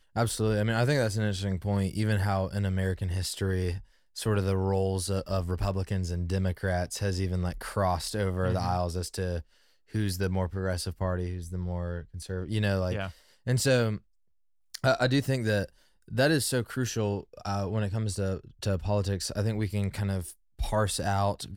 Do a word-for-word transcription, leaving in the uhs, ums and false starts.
Absolutely. I mean, I think that's an interesting point, even how in American history, sort of the roles of, of Republicans and Democrats has even like crossed over mm-hmm. the aisles as to who's the more progressive party, who's the more conservative, you know, like, yeah. and so I, I do think that that is so crucial uh, when it comes to, to politics. I think we can kind of parse out